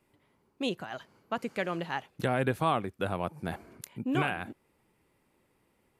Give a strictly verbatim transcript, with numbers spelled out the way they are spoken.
Mikael, vad tycker du om det här? Ja, är det farligt det här vattnet? No. Nej.